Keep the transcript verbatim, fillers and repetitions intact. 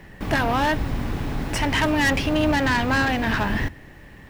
แต่ว่าฉันทำงานที่นี่มานานมากเลยนะคะ